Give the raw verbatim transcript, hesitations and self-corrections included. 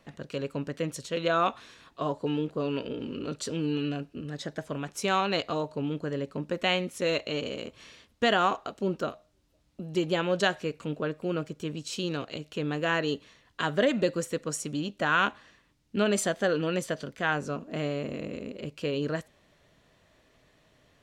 perché le competenze ce le ho, ho comunque un, un, una, una certa formazione, ho comunque delle competenze, e, però appunto vediamo già che con qualcuno che ti è vicino e che magari avrebbe queste possibilità non è, stata, non è stato il caso, e, e che in realtà